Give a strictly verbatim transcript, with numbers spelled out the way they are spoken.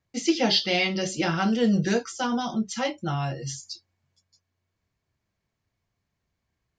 Sie sicherstellen, dass ihr Handeln wirksamer und zeitnaher ist.